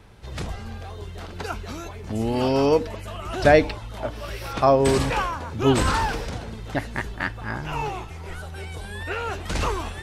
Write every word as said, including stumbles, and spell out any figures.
Whoop. Take a phone. Boom.